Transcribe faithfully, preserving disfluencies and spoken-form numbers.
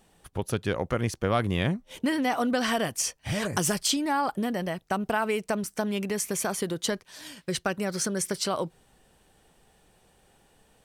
v podstatě operný zpěvák, ne? Ne, ne, ne, on byl herec. Herec. A začínal, ne, ne, ne, tam právě, tam, tam někde jste se asi dočet ve špatně, a to jsem nestačila op...